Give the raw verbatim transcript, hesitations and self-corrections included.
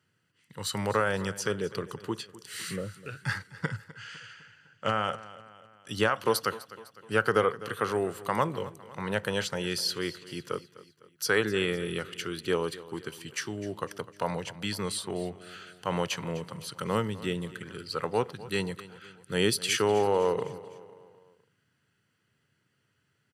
У самурая нет цели, только путь. Да. А, Я просто, я когда прихожу в команду, у меня, конечно, есть свои какие-то цели, я хочу сделать какую-то фичу, как-то помочь бизнесу, помочь ему там сэкономить денег или заработать денег. Но есть еще